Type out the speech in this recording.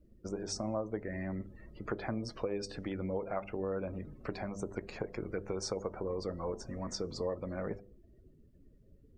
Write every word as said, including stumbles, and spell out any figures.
His son loves the game. He pretends plays to be the moat afterward, and he pretends that the that the sofa pillows are moats, and he wants to absorb them and everything.